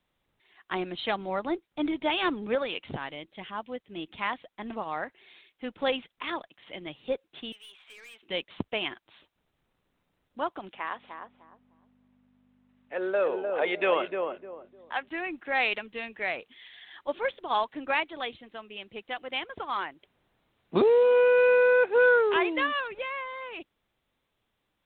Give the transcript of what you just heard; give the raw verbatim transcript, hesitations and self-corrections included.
I am Michelle Moreland, and today I'm really excited to have with me Cas Anvar, who plays Alex in the hit T V series The Expanse. Welcome, Cas. Hello. Hello. How you doing? How you doing? I'm doing great. I'm doing great. Well, first of all, congratulations on being picked up with Amazon. Woo-hoo! I know. Yay!